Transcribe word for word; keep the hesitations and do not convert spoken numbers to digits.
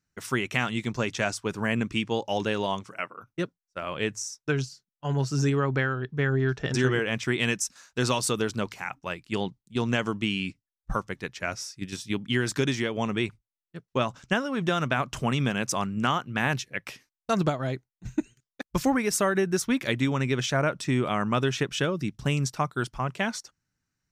a free account, you can play chess with random people all day long forever. Yep. So it's there's almost zero bar- barrier to entry. Zero barrier to entry, and it's there's also there's no cap. Like you'll you'll never be perfect at chess. You just you'll, you're as good as you want to be. Yep. Well, now that we've done about twenty minutes on Not Magic, sounds about right. Before we get started this week, I do want to give a shout out to our mothership show, the Planestalkers podcast.